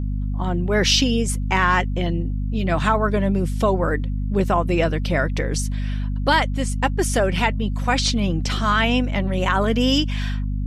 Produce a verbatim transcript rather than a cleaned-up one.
on where she's at and, you know, how we're going to move forward with all the other characters. But this episode had me questioning time and reality.